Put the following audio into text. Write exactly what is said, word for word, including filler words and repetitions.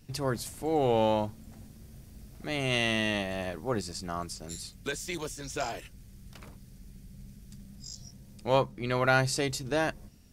Towards full. Man, what is this nonsense? Let's see what's inside. Well, you know what I say to that?